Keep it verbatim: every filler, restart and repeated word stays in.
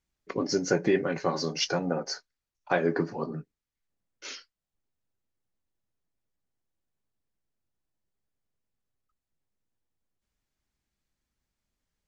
und sind seitdem einfach so ein Standardheil geworden.